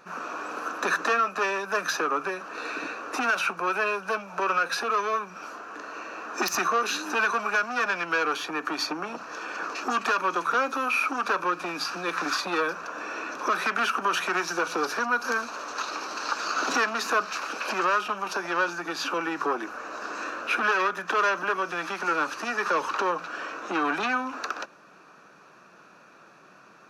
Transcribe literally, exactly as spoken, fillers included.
τεχταίνονται, δεν ξέρω, δεν, τι να σου πω, δεν, δεν μπορώ να ξέρω εγώ. Δυστυχώς δεν έχουμε καμία ενημέρωση επίσημη, ούτε από το κράτος, ούτε από την Εκκλησία. Ο Αρχιεπίσκοπος χειρίζεται αυτά τα θέματα και εμείς τα διαβάζουμε όπως τα διαβάζετε και εσείς όλοι οι υπόλοιποι. Σου λέω ότι τώρα βλέπω την εγκύκλωση αυτή, δεκαοκτώ Ιουλίου,